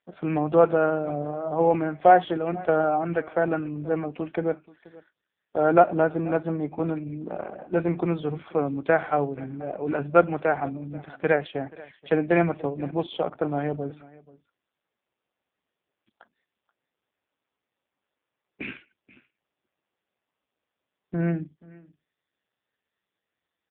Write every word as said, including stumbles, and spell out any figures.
في الموضوع ده. هو ما ينفعش لو انت عندك فعلا زي ما بتقول كده، آه لا لازم لازم يكون لازم يكون الظروف متاحة والأسباب متاحة، ما تخترعش يعني عشان الدنيا ما تبصش أكتر ما هي بايظة.